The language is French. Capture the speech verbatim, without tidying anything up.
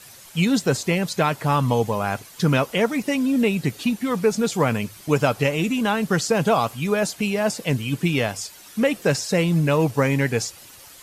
Use the Stamps dot com mobile app to mail everything you need to keep your business running with up to eighty-nine percent off U S P S and U P S. Make the same no-brainer decision.